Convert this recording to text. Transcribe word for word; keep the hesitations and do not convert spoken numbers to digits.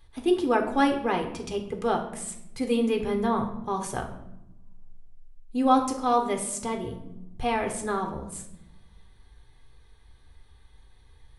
I think you are quite right to take the books to the Indépendant also. You ought to call this study Paris Novels.